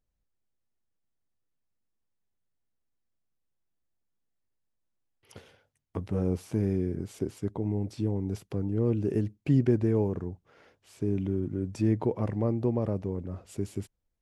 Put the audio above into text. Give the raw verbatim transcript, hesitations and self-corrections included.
Ah ben, c'est, c'est, c'est comme on dit en espagnol, el pibe de oro. C'est le, le Diego Armando Maradona. C'est c'est